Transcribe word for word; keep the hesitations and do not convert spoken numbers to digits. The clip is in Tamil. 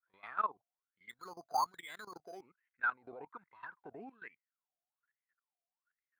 இவ்வளவு காமெடியான ஒரு திரை நான் இதுவரைக்கும் பார்த்ததே இல்லை.